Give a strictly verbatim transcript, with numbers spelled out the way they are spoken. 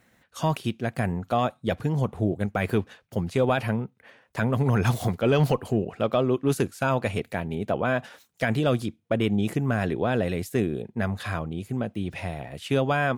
ข้อคิดละกันก็อย่าเพิ่งหดหู่กันไปคือผมเชื่อว่าทั้งทั้งน้องนนท์แล้วผมก็เริ่มหดหู่แล้วก็รู้รู้สึกเศร้ากับเหตุการณ์นี้แต่ว่าการที่เราหยิบประเด็นนี้ขึ้นมาหรือว่าหลายๆสื่อนำข่าวนี้ขึ้นมาตีแผ่เชื่อว่า